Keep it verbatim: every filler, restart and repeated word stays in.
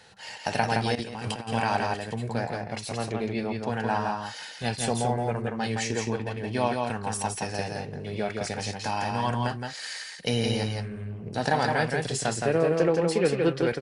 la trama dietro, ma anche morale, perché comunque è un personaggio che vive un po' nella, nel suo mondo, non è mai uscito fuori da New York, nonostante New York sia una città enorme. E la trama è veramente interessante, te lo, te lo consiglio soprattutto